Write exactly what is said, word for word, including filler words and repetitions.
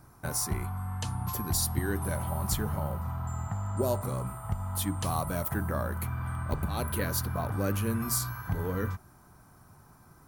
Nessie, to the spirit that haunts your home. Welcome to Bob After Dark, a podcast about legends, lore,